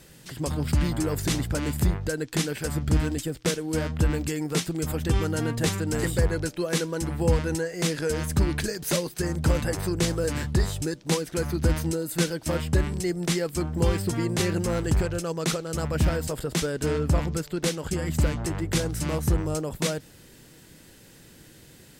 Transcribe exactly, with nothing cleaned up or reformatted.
Ich mach einen Spiegel auf sie, nicht peinlich sieht deine Kinderscheiße bitte nicht ins Battle Rap, denn im Gegensatz zu mir versteht man deine Texte nicht. Im Battle bist du einem Mann gewordene Ehre, ist cool Clips aus dem Kontext zu nehmen, dich mit Mois gleichzusetzen, es wäre Quatsch, denn neben dir wirkt Mois so wie ein Ehrenmann. Ich könnte nochmal kontern, aber scheiß auf das Battle. Warum bist du denn noch hier? Ich zeig dir die Grenzen, mach's immer noch weit.